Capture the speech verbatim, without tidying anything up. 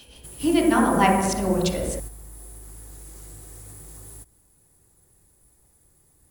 He did not like snow witches.